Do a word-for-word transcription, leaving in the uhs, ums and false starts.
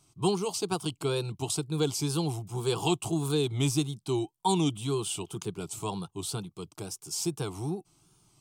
Bonjour, c'est Patrick Cohen. Pour cette nouvelle saison, vous pouvez retrouver mes éditos en audio sur toutes les plateformes au sein du podcast C'est à vous.